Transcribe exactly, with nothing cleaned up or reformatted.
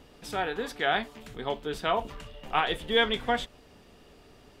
Side of this guy. We hope this helped. Uh, if you do have any questions,